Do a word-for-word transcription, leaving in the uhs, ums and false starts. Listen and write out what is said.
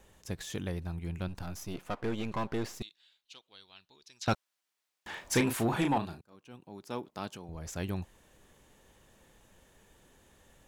直雪梨能源論壇時發表演講表示，作為環保政策，政府希望能夠將澳洲打造為使用